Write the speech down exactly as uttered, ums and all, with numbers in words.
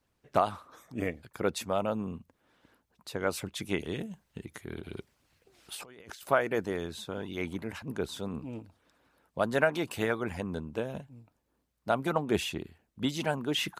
다. 예. 그렇지만은 제가 솔직히 그 소위 엑스파일에 대해서 얘기를 한 것은 음. 완전하게 개혁을 했는데 음. 남겨놓은 것이 미진한 것이